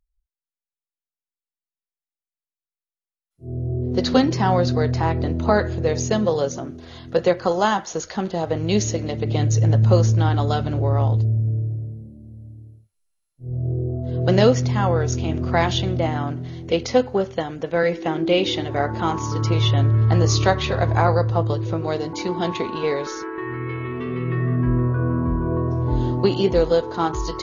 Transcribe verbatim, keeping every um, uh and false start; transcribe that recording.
The Twin Towers were attacked in part for their symbolism, but their collapse has come to have a new significance in the post nine eleven world. When those towers came crashing down, they took with them the very foundation of our Constitution and the structure of our republic for more than two hundred years. We either live constitutionally